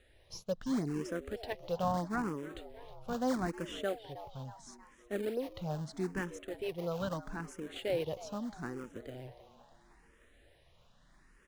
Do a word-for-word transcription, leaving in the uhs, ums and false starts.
The peonies are protected all round, for they like a sheltered place, and the Mutans do best with even a little passing shade at some time of the day.